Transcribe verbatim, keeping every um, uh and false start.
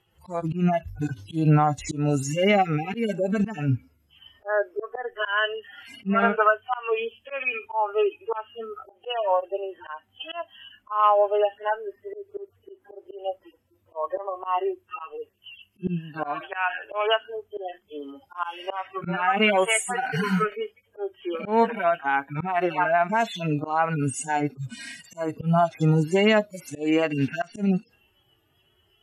koordinatorki muzeja. Marija, dobar dan. Dobar dan. Moram da vas samo ispravim, ja sam deo organizacije, a ja se nadam da se vi budete koordinator programa Mariju Pavlović. Ja sam u timu, ali Marija u Upravo tako, Marija, na vašem glavnom sajtu, sajtu našeg muzeja, postoji jedan predstavnik